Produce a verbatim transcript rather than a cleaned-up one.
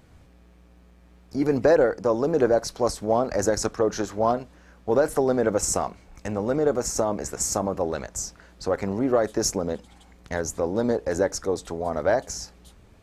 Even better, the limit of x plus one as x approaches one, well, that's the limit of a sum. And the limit of a sum is the sum of the limits. So I can rewrite this limit as the limit as x goes to one of x